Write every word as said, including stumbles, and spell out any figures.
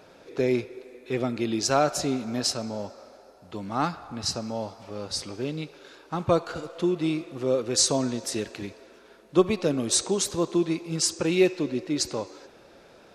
v tej evangelizaciji ne samo doma, ne samo v Sloveniji, ampak tudi v vesoljni cerkvi. Dobiti eno izkustvo tudi in sprejeti tudi tisto,